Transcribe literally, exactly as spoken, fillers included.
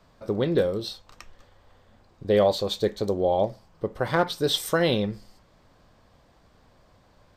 The windows, they also stick to the wall, but perhaps this frame